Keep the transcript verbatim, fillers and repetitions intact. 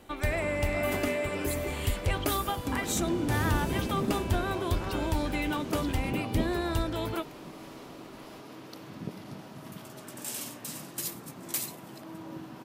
Eu tô apaixonada, eu tô contando tudo e não tô nem ligando pro...